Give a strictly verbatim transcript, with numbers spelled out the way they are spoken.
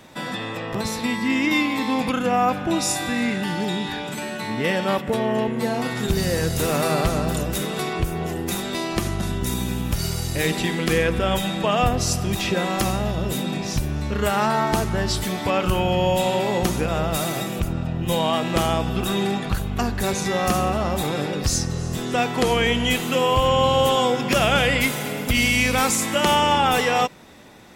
Посреди дубрав пустынных мне напомнят лето. Этим летом постучалась радость у порога, но она вдруг оказалась такой недолгой и растаяла.